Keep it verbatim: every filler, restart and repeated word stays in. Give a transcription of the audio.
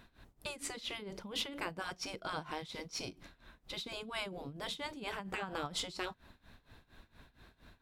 意思是同时感到饥饿和生气，这是因为我们的身体和大脑是相